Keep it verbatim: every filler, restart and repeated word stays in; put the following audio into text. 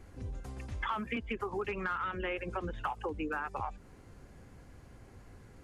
transitievergoeding naar aanleiding van de stapel die we hebben af.